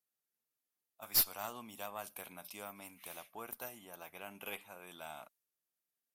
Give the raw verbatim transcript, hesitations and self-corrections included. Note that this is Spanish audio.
Avisorado miraba alternativamente a la puerta y a la gran reja de la